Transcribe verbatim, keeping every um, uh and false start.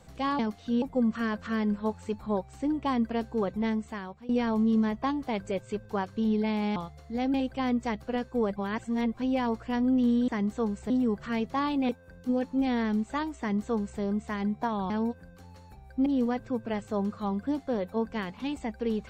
เก้ากุมภาพันธ์หกสิบหกซึ่งการประกวดนางสาวพะเยามีมาตั้งแต่เจ็ดสิบกว่าปีแล้วและในการจัดประกวดวัดงานพะเยาครั้งนี้สรรส่งเสริมอยู่ภายใต้แนวงดงามสร้างสรรค์ส่งเสริมสานต่อนี่วัตถุประสงค์ของเพื่อเปิดโอกาสให้สตรี